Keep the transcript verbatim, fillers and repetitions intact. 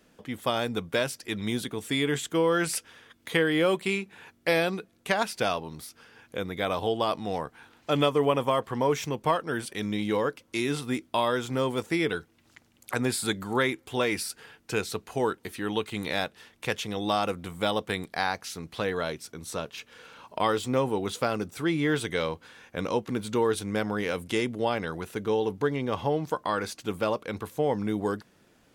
help you find the best in musical theater scores, karaoke, and cast albums. And they got a whole lot more. Another one of our promotional partners in New York is the Ars Nova Theater. And this is a great place to support if you're looking at catching a lot of developing acts and playwrights and such. Ars Nova was founded three years ago and opened its doors in memory of Gabe Weiner with the goal of bringing a home for artists to develop and perform new work.